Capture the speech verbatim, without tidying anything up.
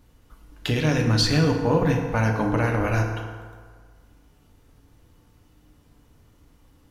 que era demasiado pobre para comprar barato.